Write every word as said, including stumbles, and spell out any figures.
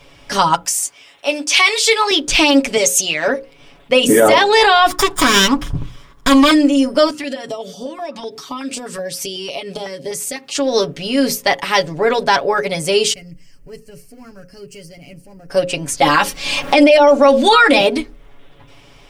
Cox intentionally tank this year. They yeah. sell it off to tank. And then you go through the, the horrible controversy and the, the sexual abuse that had riddled that organization with the former coaches and, and former coaching staff. And they are rewarded